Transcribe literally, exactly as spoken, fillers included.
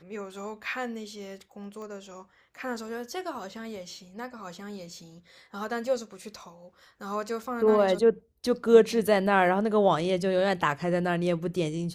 有时候看那些工作的时候，看的时候觉得这个好像也行，那个好像也行，然后但就是不去投，然后就放在那里对，就就就搁置在那儿，然后那个网页就永远打开在那儿，你也不点进去。